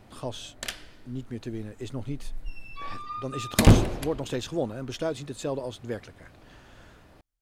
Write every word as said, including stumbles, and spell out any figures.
gas niet meer te winnen is nog niet, dan is het gas wordt nog steeds gewonnen. Een besluit is niet hetzelfde als het werkelijkheid.